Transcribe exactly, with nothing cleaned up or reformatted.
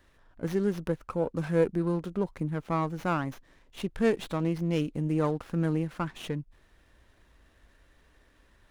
As Elizabeth caught the hurt, bewildered look in her father's eyes, she perched on his knee in the old familiar fashion.